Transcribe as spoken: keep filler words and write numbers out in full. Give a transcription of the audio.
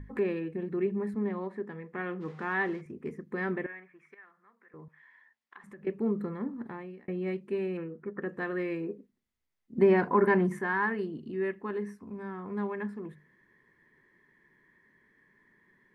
que, que el turismo es un negocio también para los locales y que se puedan ver beneficiados, ¿no? Pero ¿hasta qué punto, no? Ahí, ahí hay que, que tratar de, de organizar y, y ver cuál es una, una buena solución.